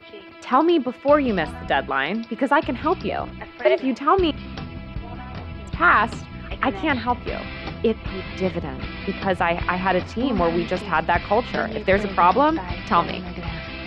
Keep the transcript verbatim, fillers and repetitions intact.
Tell me before you miss the deadline, because I can help you. But if you tell me it's passed, I can't help you. It paid dividends because I, I had a team where we just had that culture. If there's a problem, tell me.